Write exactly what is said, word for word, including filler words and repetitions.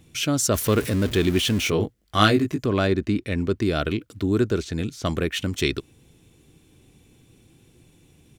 ഷാ സഫർ എന്ന television show ആയിരത്തി തൊള്ളായിരത്തി എൺപത്തിയാറിൽ ദൂരദർശനിൽ സംപ്രേക്ഷണം ചെയ്തു.